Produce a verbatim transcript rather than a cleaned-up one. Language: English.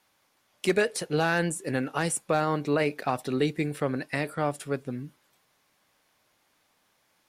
Gibbet lands in an ice-bound lake after leaping from an aircraft with them.